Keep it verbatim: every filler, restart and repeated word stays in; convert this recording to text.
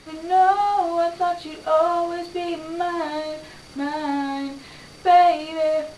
And no, I thought you'd always be mine, mine, baby.